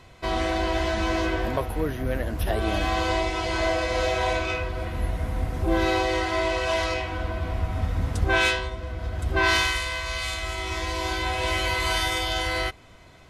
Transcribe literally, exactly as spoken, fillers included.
I'm gonna cause you in it and tell you in it.